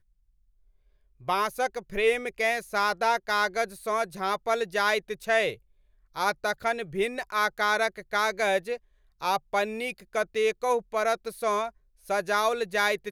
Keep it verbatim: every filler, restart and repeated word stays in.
बाँसक फ्रेमकेँ सादा कागजसँ झाँपल जाइत छै आ तखन भिन्न आकारक कागज आ पन्नीक कतेकहु परतसँ सजाओल जाइत छै।